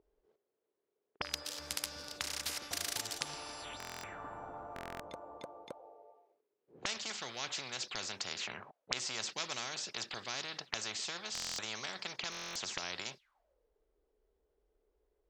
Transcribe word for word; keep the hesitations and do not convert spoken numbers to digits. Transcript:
Thank you for watching this presentation. A C S Webinars is provided as a service by the American Chemical Society